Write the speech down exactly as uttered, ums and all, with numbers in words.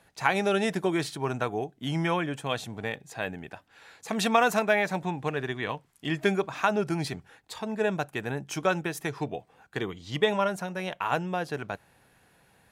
장인어른이 듣고 계실지 모른다고 익명을 요청하신 분의 사연입니다. 삼십만 원 상당의 상품 보내드리고요. 일 등급 한우 등심 천 그램 받게 되는 주간베스트 후보, 그리고 이백만 원 상당의 안마제를 받